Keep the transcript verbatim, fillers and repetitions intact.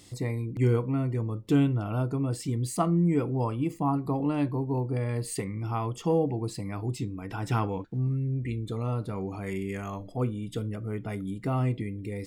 隻藥啦，叫 Moderna 啦，咁啊試驗新藥喎，咦發覺咧嗰個嘅成效初步嘅成效好似唔係太差喎，咁變咗啦就係啊可以進入去第二階段嘅